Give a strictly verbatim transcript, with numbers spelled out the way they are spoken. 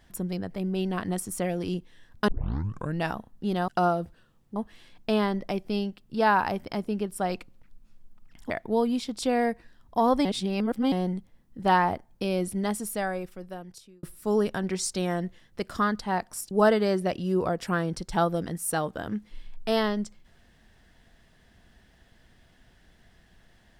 something that they may not necessarily understand or know, you know, of, and I think, yeah, I, th- I think it's like, well, you should share all the information that is necessary for them to fully understand the context, what it is that you are trying to tell them and sell them. And